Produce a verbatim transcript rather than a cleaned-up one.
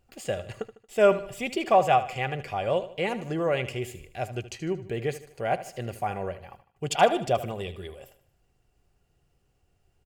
episode. So C T calls out Cam and Kyle and Leroy and Casey as the two biggest threats in the final right now, which I would definitely agree with.